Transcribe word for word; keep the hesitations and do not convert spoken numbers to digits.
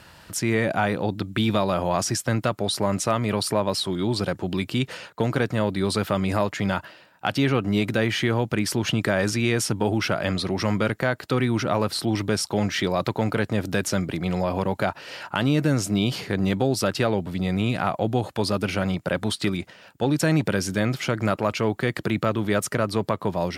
aj od bývalého asistenta poslanca Miroslava Suju z Republiky, konkrétne od Jozefa Mihalčina. A tiež od niekdajšieho príslušníka es í es Bohuša M. z Ružomberka, ktorý už ale v službe skončil, a to konkrétne v decembri minulého roka. Ani jeden z nich nebol zatiaľ obvinený a oboch po zadržaní prepustili. Policajný prezident však na tlačovke k prípadu viackrát zopakoval,